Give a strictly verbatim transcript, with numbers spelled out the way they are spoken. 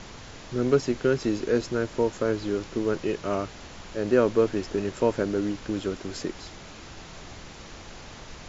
Number Sequence is S nine four five zero two one eight R and date of birth is twenty four February two zero two six.